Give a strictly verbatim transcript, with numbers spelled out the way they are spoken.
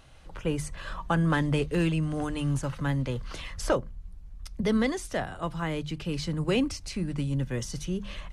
place on Monday, early mornings of Monday. So, the Minister of Higher Education went to the university